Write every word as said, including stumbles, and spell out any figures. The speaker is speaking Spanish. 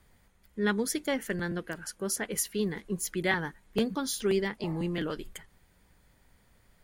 La música de Fernando Carrascosa es fina, inspirada, bien construida y muy melódica.